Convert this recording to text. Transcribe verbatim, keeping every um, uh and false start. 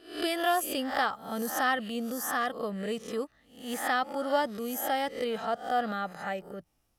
उपेन्द्र सिंहका अनुसार बिन्दुसारको मृत्यु इसापूर्व दुई सय त्रिहत्तरमा भएको